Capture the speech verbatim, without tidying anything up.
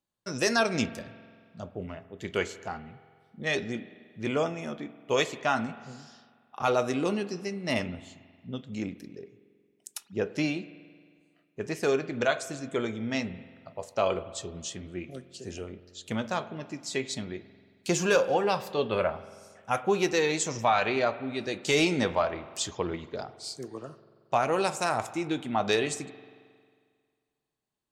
δεν αρνείται να πούμε ότι το έχει κάνει. Ναι, δη, δηλώνει ότι το έχει κάνει, mm. αλλά δηλώνει ότι δεν είναι ένοχη. Not guilty, λέει. Γιατί, γιατί θεωρεί την πράξη της δικαιολογημένη από αυτά όλα που της έχουν συμβεί okay. στη ζωή της. Και μετά ακούμε τι της έχει συμβεί. Και σου λέω, όλο αυτό τώρα ακούγεται ίσως βαρύ, ακούγεται και είναι βαρύ ψυχολογικά. Σίγουρα. Παρ' όλα αυτά, αυτή η ντοκιμαντερίστικη